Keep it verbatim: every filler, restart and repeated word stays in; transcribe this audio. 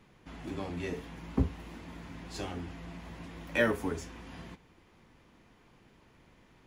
we're gonna get some Air Force.